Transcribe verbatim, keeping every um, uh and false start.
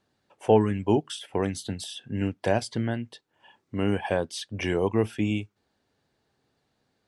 Foreign books, for instance New Testament, Muirhead's Geography.